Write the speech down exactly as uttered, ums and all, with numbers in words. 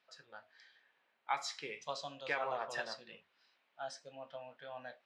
না আজকে কেমন আছেন আপনি? আজকে মোটামুটি অনেক